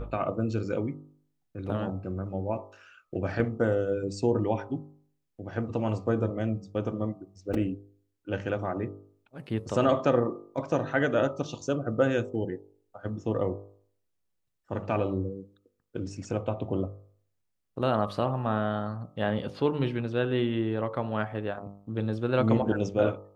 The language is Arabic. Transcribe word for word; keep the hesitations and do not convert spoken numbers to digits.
بتاع افنجرز قوي، اللي هم تمام. متجمعين مع بعض. وبحب آه، ثور لوحده. وبحب طبعا سبايدر مان. سبايدر مان بالنسبه لي لا خلاف عليه. اكيد بس انا طبعا. اكتر اكتر حاجه، ده اكتر شخصيه بحبها هي ثور يعني. بحب ثور قوي. اتفرجت على ال- السلسله بتاعته كلها. لا انا بصراحه ما يعني الثور مش بالنسبه لي رقم واحد، يعني بالنسبه لي رقم مين واحد بالنسبه لك؟